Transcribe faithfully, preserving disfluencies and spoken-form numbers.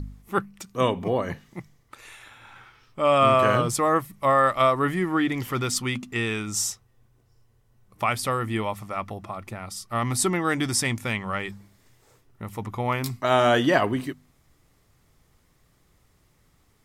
For oh, boy. uh, okay. So our, our uh, review reading for this week is five-star review off of Apple Podcasts. I'm assuming we're going to do the same thing, right? We're going to flip a coin? Uh, yeah, we could.